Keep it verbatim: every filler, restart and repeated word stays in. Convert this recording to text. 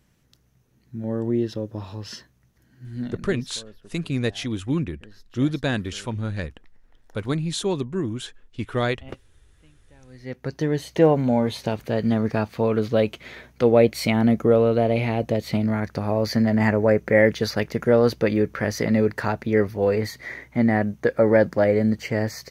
More weasel balls. The prince, thinking that she was wounded, drew the bandage from her head. But when he saw the bruise, he cried, I think that was it, but there was still more stuff that never got photos, like the white Santa gorilla that I had that saying Rock the Halls, and then I had a white bear just like the gorillas, but you would press it and it would copy your voice and add a red light in the chest.